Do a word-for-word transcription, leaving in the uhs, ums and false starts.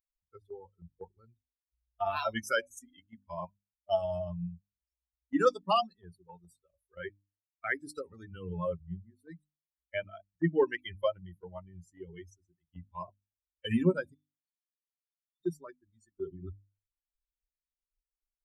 Festival in Portland. Uh, I'm excited to see Iggy Pop. Um, you know what the problem is with all this stuff, right? I just don't really know a lot of new music. And uh, people were making fun of me for wanting to see Oasis and Iggy Pop. And you know what I think? I just like the music that we listen to.